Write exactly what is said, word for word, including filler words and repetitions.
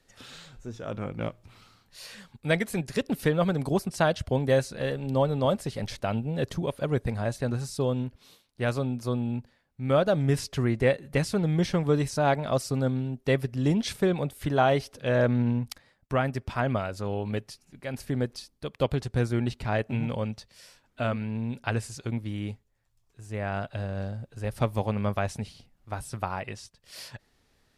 sich anhören, ja. Und dann gibt es den dritten Film noch mit einem großen Zeitsprung, der ist äh, neunundneunzig entstanden, A Two of Everything heißt der, und das ist so ein, ja, so ein, so ein Murder-Mystery, der, der ist so eine Mischung, würde ich sagen, aus so einem David Lynch-Film und vielleicht ähm, Brian De Palma, so mit ganz viel mit do- doppelte Persönlichkeiten mhm. und ähm, alles ist irgendwie sehr, äh, sehr verworren und man weiß nicht, was wahr ist.